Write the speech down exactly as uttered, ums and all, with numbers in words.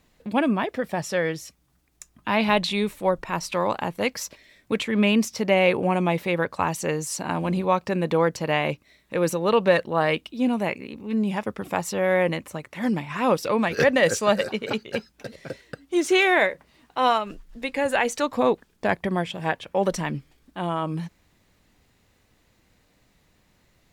one of my professors, I had you for pastoral ethics, which remains today one of my favorite classes. Uh, when he walked in the door today, it was a little bit like, you know, that when you have a professor and it's like, they're in my house. Oh, my goodness. Like, he's here. Um, because I still quote Doctor Marshall Hatch all the time. Um,